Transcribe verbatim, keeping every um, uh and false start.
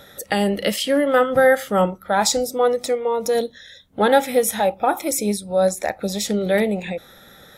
And if you remember from Krashen's monitor model, one of his hypotheses was the acquisition learning hypothesis.